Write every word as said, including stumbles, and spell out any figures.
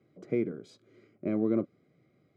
taters. And we're going to